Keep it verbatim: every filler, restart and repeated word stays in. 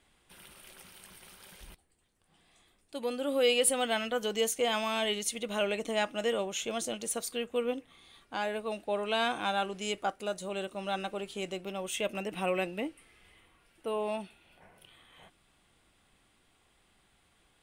তো বন্ধুরা হয়ে গেছে আমার রান্নাটা। যদি আজকে আমার এই রেসিপিটি ভালো লেগে থাকে আপনাদের, অবশ্যই আমার চ্যানেলটি সাবস্ক্রাইব করবেন। আর এরকম করলা আর আলু দিয়ে পাতলা ঝোল এরকম রান্না করে খেয়ে দেখবেন, অবশ্যই আপনাদের ভালো লাগবে। তো